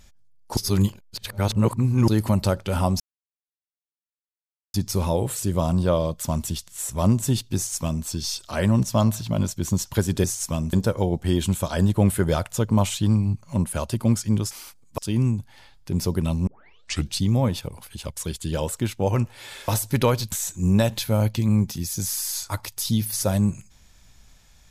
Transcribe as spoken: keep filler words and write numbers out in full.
noch nur Kontakte haben Sie zuhauf. Sie waren ja zwanzig zwanzig bis zwanzig einundzwanzig meines Wissens Präsident der Europäischen Vereinigung für Werkzeugmaschinen und Fertigungsindustrie, dem sogenannten CIMO. Ich hoffe, ich habe es richtig ausgesprochen. Was bedeutet das Networking, dieses Aktivsein?